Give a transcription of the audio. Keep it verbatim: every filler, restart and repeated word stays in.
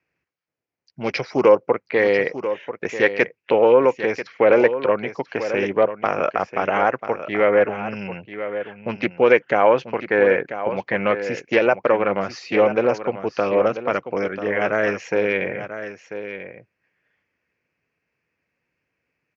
mucho furor Mucho porque furor decía que porque todo lo decía que que fuera todo lo que electrónico que fuera se iba electrónico pa que a se iba parar pa porque iba a a haber parar, un porque iba a haber un tipo un de caos, un tipo de porque caos, como que no porque existía la como que no existía programación la de las programación computadoras de las para poder llegar computadoras a para poder ese llegar a ese